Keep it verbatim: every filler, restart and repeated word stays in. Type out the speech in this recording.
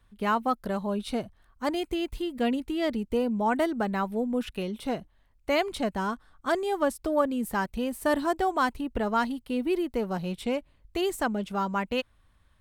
ત્યાં વક્ર હોય છે અને તેથી ગણિતીય રીતે મૉડલ બનાવવું મુશ્કેલ છે, તેમ છતાં અન્ય વસ્તુઓની સાથે સરહદોમાંથી પ્રવાહી કેવી રીતે વહે છે તે સમજવા માટે